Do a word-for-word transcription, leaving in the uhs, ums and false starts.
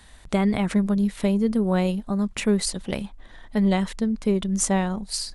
Then everybody faded away unobtrusively and left them to themselves.